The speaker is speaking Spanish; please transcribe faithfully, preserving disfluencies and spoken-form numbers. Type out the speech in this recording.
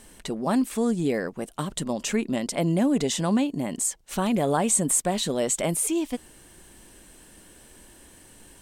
to one full year with optimal treatment and no additional maintenance. Find a licensed specialist and see if it...